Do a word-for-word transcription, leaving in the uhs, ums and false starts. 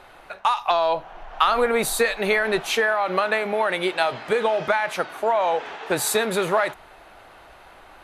Uh-oh. I'm going to be sitting here in the chair on Monday morning eating a big old batch of crow because Simms is right.